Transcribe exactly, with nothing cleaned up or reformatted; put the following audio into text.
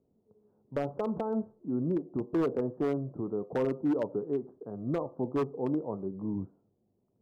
But sometimes you need to pay attention to the quality of the eggs and not focus only on the goose.